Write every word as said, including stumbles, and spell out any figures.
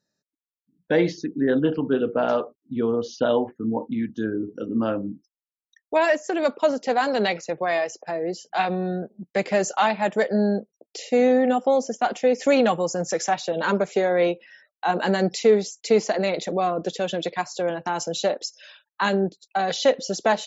basically a little bit about yourself and what you do at the moment? Well, it's sort of a positive and a negative way, I suppose, um, because I had written two novels, is that true? Three novels in succession, Amber Fury, um, and then two two set in the ancient world, The Children of Jocasta and A Thousand Ships. And uh, Ships especially